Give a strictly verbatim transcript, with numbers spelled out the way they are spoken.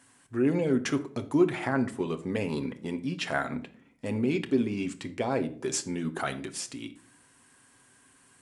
Bruno took a good handful of mane in each hand and made believe to guide this new kind of steed.